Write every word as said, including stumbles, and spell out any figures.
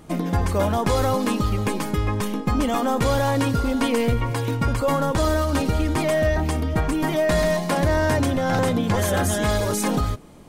Ukaona bora unikimbie, mimi naona bora nikwimbie. Ukaona bora unikimbie, mie barani nani na sasa.